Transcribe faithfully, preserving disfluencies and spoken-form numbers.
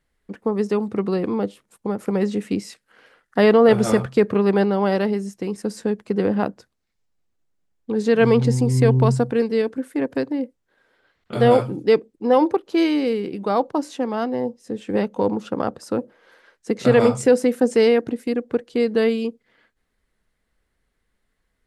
Porque uma vez deu um problema, mas tipo, ficou mais- foi mais difícil. Aí eu não lembro se é Aham. porque o problema não era a resistência ou se foi porque deu errado. Mas geralmente, assim, se eu posso Hum, aprender, eu prefiro aprender. Não, aham. eu- não porque igual posso chamar, né? Se eu tiver como chamar a pessoa. Sei que geralmente se Aham. eu sei fazer, eu prefiro porque daí